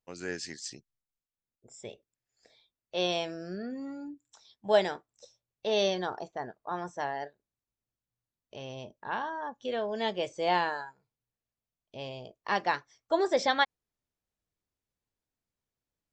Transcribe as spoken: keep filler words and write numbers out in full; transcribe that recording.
Vamos a decir sí. Sí. Em, bueno, eh, no, esta no. Vamos a ver. Eh, ah, quiero una que sea eh, acá. ¿Cómo se llama?